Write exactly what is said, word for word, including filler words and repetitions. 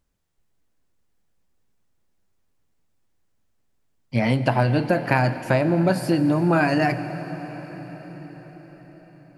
يعني انت حضرتك هتفهمهم بس ان هما لا.